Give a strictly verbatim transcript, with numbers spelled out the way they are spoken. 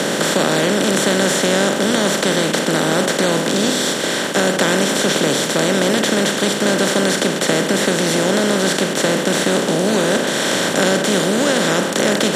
vor allem in seiner sehr unaufgeregten Art, glaube ich, äh, gar nicht so schlecht war. Im Management spricht man davon, es gibt Zeiten für Visionen und es gibt Zeiten für Ruhe. Äh, die Ruhe hat er gegeben.